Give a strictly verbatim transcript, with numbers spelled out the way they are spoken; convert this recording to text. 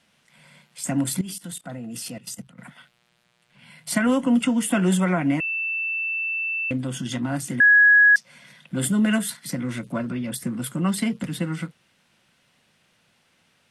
Estamos listos para iniciar este programa. Saludo con mucho gusto a Luz Balvanera, viendo sus llamadas telefónicas. Los números, se los recuerdo, ya usted los conoce, pero se los recuerdo.